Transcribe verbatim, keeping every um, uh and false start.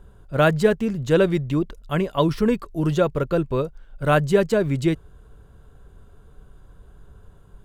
राज्यातील जलविद्युत आणि औष्णिक ऊर्जा प्रकल्प राज्याच्या विजे